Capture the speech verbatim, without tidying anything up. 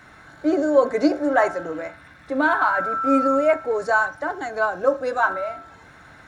ပြည်သူကိုဂတိပြုလိုက်သလိုပဲကျမဟာဒီပြည်သူရဲ့ကိုစားတတ်နိုင်တော့လုပ်ပေးပါမယ်